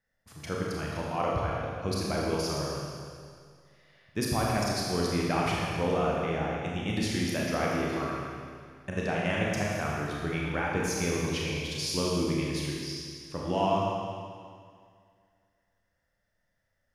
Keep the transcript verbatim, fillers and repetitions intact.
from Turpentine called Autopilot, hosted by Will Summerlin. This podcast explores the adoption and rollout of A I in the industries that drive the economy, and the dynamic tech founders bringing rapid, scalable change to slow-moving industries, from law